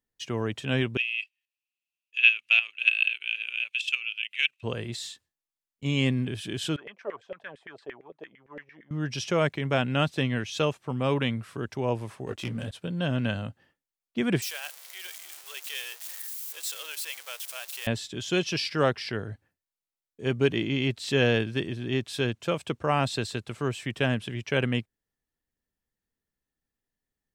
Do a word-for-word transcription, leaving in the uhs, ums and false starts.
story. Tonight will be about uh, episode of The Good Place. And so the intro, sometimes people say, "What? That you were you were just talking about nothing or self-promoting for twelve or fourteen minutes?" But no, no, give it a shot. You know, you, like uh, that's the other thing about this podcast. So it's a structure, uh, but it's uh, it's uh, tough to process it the first few times if you try to make